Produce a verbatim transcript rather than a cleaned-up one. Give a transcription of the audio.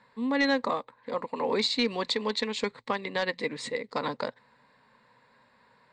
あんまりなんか、あの、この美味しいもちもちの食パンに慣れてるせいかなんか